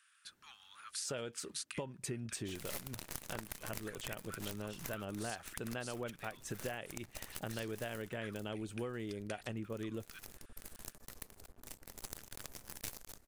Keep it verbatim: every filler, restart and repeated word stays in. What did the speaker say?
So it's bumped into them and had a little chat with them, and then, then I left. And then I went back today, and they were there again, and I was worrying that anybody looked...